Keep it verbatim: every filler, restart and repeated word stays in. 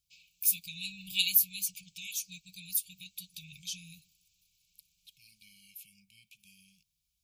qui sont quand même relativement sécuritaires. Je vois pas comment tu pourrais perdre tout ton argent. Tu parles de Fang deux puis de